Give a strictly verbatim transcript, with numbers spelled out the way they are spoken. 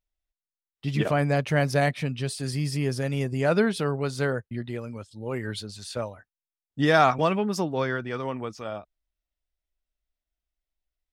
Did you yeah. find that transaction just as easy as any of the others, or was there, you're dealing with lawyers as a seller? Yeah. One of them was a lawyer. The other one was a,